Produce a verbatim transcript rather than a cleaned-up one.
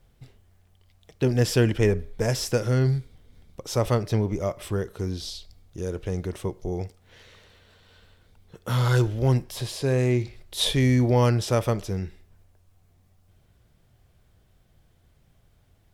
don't necessarily play the best at home, but Southampton will be up for it because, yeah, they're playing good football. I want to say two one Southampton.